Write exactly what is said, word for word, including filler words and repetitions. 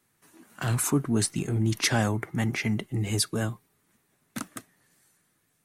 Alfred was the only child mentioned in his will.